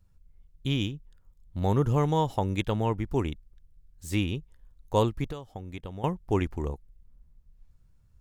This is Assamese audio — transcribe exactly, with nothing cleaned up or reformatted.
ই মনোধৰ্ম সংগীতমৰ বিপৰীত, যি কল্পিত সংগীতমৰ পৰিপূৰক।